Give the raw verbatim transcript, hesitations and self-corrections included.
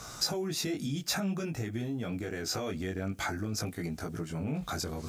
서울시의 이창근 대변인 연결해서 이에 대한 반론 성격 인터뷰를 좀 가져가 보도록